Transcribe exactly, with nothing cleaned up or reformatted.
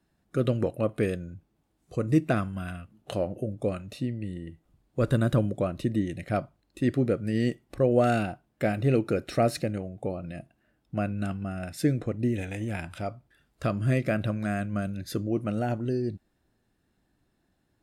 ก็ต้องบอกว่าเป็นผลที่ตามมาขององค์กรที่มีวัฒนธรรมองค์กรที่ดีนะครับที่พูดแบบนี้เพราะว่าการที่เราเกิด trust กันในองค์กรเนี่ยมันนำมาซึ่งผลดีหลายๆอย่างครับทำให้การทำงานมันสมูทมันราบรื่น